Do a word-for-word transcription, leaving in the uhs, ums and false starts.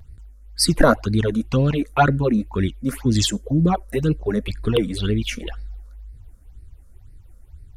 Si tratta di roditori arboricoli diffusi su Cuba ed alcune piccole isole vicine.